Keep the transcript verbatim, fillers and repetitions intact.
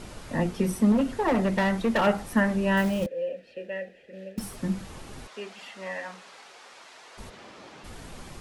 Yani kesinlikle öyle. Bence de artık sen de yani e, bir şeyler düşünmelisin diye düşünüyorum.